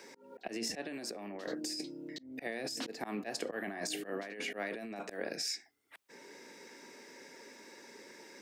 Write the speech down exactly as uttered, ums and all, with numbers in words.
As he said in his own words, Paris, the town best organized for a writer to write in that there is.